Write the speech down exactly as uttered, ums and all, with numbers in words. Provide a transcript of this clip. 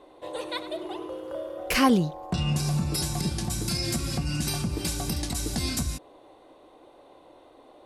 Kalli.